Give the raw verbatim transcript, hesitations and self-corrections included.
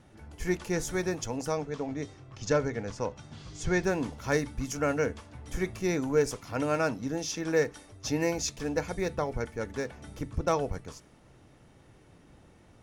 튀르키예 스웨덴 정상회동리 기자회견에서 스웨덴 가입 비준안을 튀르키예 의회에서 가능한 한 이른 시일 내에 진행시키는 데 합의했다고 발표하기도 해 기쁘다고 밝혔습니다.